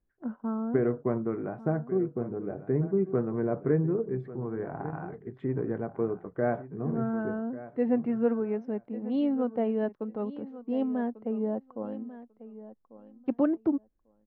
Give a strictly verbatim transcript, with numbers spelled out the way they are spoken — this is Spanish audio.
Ajá. Pero cuando la saco y cuando la tengo y cuando me la prendo, es como de, ah, qué chido, ya la puedo tocar, ¿no? Este, Ah, te sentís orgulloso de ti mismo, te ayuda con tu autoestima, te ayuda con... ¿Qué pone tu...